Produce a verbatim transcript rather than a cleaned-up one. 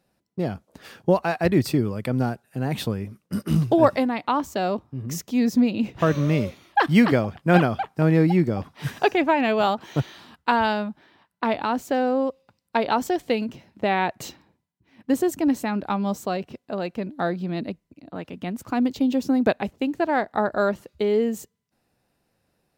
Yeah. Well, I, I do too. Like I'm not, and actually. or, and I also, mm-hmm. excuse me. Pardon me. You go. No, no, no, no, you go. Okay, fine. I will. um, I also, I also think that this is going to sound almost like, like an argument like against climate change or something, but I think that our, our Earth is